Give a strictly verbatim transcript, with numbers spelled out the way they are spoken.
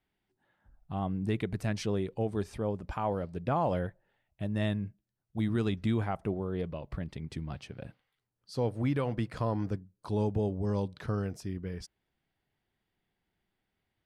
um, they could potentially overthrow the power of the dollar, and then we really do have to worry about printing too much of it. So if we don't become the global world currency base,